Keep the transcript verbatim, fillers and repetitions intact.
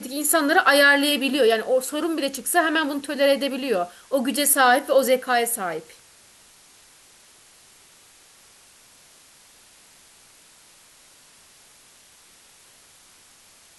insanları ayarlayabiliyor. Yani o sorun bile çıksa hemen bunu tolere edebiliyor. O güce sahip ve o zekaya sahip.